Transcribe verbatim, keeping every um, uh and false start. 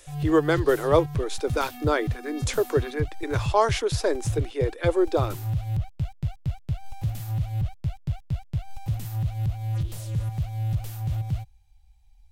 He remembered her outburst of that night and interpreted it in a harsher sense than he had ever done.